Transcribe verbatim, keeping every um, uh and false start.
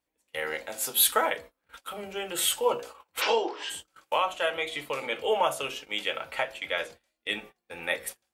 Caring, and subscribe. Come and join the squad. Post. Whilst trying to make sure you follow me on all my social media, and I'll catch you guys in the next